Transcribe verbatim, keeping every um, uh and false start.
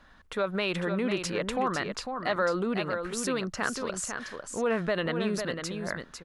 To have made her, have nudity, made her a nudity a torment, ever eluding and pursuing Tantalus, would have been an amusement, been an to, amusement her. to